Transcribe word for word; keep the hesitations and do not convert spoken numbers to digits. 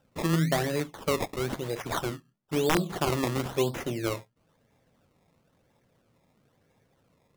in binary search into the system, you won't find any fruits in there.